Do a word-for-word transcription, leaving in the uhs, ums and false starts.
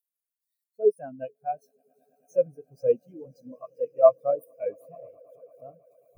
Close down Notepad. seven eighty, you want to update the archive. OK.